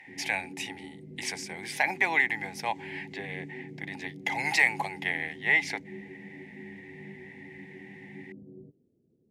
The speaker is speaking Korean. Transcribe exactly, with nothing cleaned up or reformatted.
라는 팀이 있었어요. 쌍벽을 이루면서 이제 둘이 이제 경쟁 관계에 있었.